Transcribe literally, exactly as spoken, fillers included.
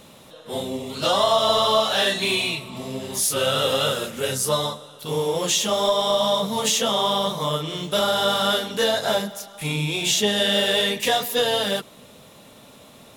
مولا علی موسی رضا تو شاه و شاهان بنده ات پیش کف